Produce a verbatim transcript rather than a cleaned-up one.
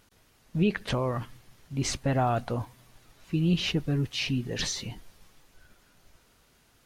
Victor, disperato, finisce per uccidersi.